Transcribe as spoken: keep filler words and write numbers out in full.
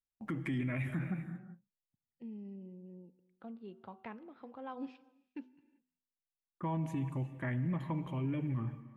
cực kỳ này. Ừm, con gì có cánh mà không có lông? Con gì có cánh mà không có lông à?